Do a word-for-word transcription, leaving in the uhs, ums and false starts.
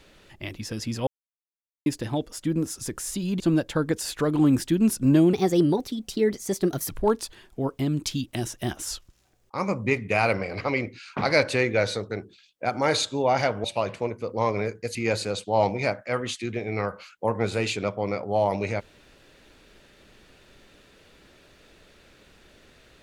And he says he's always to help students succeed, system that targets struggling students, known as a multi-tiered system of supports, or M T S S. I'm a big data man. I mean, I got to tell you guys something. At my school, I have what's probably twenty foot long, and it's E S S wall, and we have every student in our organization up on that wall, and we have